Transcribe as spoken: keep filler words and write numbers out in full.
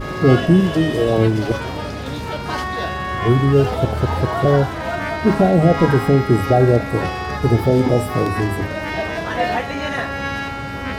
So P D L radio which I happen to think is right up there to the very best places.